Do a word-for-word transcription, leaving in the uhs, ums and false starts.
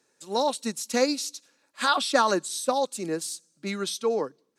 lost its taste, how shall its saltiness be restored?